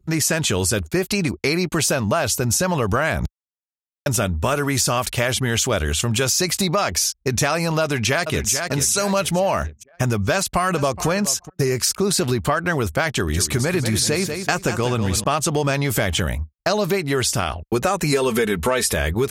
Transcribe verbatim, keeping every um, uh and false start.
essentials at fifty to eighty percent less than similar brands. On buttery soft cashmere sweaters from just sixty bucks, Italian leather jackets, leather jacket, and so jacket, much more. Jacket, jacket. And the best part about Quince, they exclusively partner with factories committed to safe, ethical, and responsible manufacturing. Elevate your style without the elevated price tag with